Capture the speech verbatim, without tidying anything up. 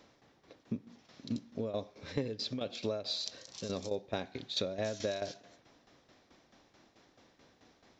well, it's much less than a whole package. So I add that.